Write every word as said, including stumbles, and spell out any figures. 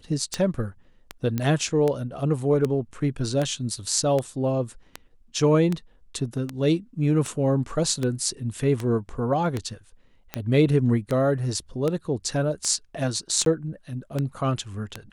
his temper, the natural and unavoidable prepossessions of self-love, joined to the late uniform precedence in favor of prerogative, had made him regard his political tenets as certain and uncontroverted.